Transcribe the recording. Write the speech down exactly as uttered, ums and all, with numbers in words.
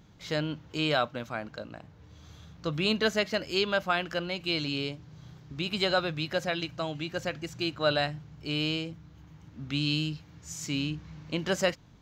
Intersection A आपने find करना है। तो बी इंटरसेक्शन ए मैं फाइंड करने के लिए बी की जगह पे बी का सेट लिखता हूँ। बी का सेट किसके इक्वल है? A B C intersection